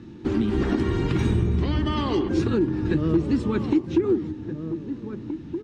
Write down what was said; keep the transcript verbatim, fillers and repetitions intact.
Son, is this what hit you? Is this what hit you?